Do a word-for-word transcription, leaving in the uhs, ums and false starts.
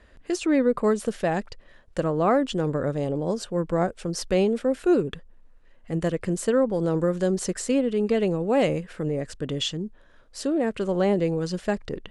History records the fact that a large number of animals were brought from Spain for food, and that a considerable number of them succeeded in getting away from the expedition soon after the landing was effected.